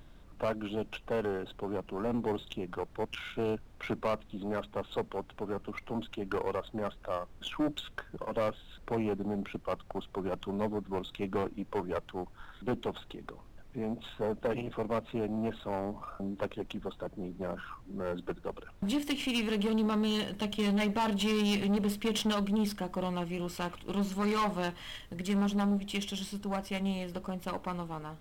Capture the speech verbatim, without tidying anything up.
także cztery z powiatu lęborskiego, po trzy przypadki z miasta Sopot, powiatu sztumskiego oraz miasta Słupsk oraz po jednym przypadku z powiatu nowodworskiego i powiatu bytowskiego. Więc te informacje nie są, tak jak i w ostatnich dniach, zbyt dobre. Gdzie w tej chwili w regionie mamy takie najbardziej niebezpieczne ogniska koronawirusa, rozwojowe, gdzie można mówić jeszcze, że sytuacja nie jest do końca opanowana?